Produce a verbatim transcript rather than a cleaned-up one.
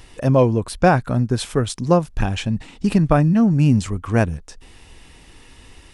Mo looks back on this first love passion. He can by no means regret it.